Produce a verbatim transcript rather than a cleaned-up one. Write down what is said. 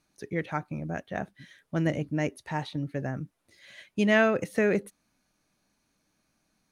That's what you're talking about, Jeff. One that ignites passion for them. You know, so it's